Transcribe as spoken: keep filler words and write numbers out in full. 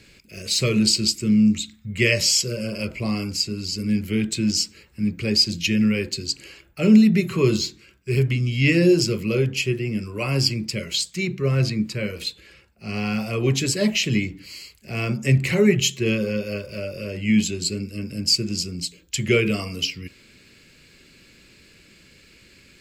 uh, solar systems, gas uh, appliances and inverters, and in places generators, only because there have been years of load shedding and rising tariffs, steep rising tariffs, uh, which has actually um, encouraged uh, uh, uh, users and, and, and citizens to go down this route.